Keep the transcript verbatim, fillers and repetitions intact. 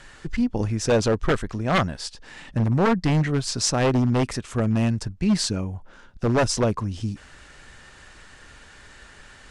The people, he says, are perfectly honest, and the more dangerous society makes it for a man to be so, the less likely he